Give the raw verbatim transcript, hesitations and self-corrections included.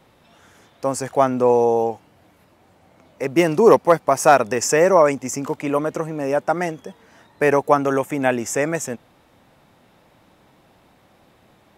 Entonces cuando es bien duro pues pasar de cero a veinticinco kilómetros inmediatamente, pero cuando lo finalicé me sentí